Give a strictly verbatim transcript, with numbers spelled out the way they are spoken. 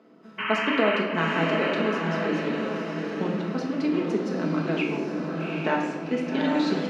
Was bedeutet nachhaltiger Tourismus für Sie? Und was motiviert Sie zu Ihrem Engagement? Das ist Ihre Geschichte.